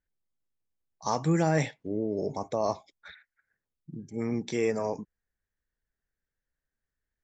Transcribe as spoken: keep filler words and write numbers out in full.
油絵。おお、また、文系の。